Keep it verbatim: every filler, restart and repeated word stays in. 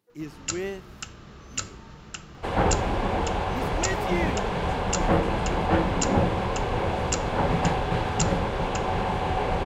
is with you. He's with you.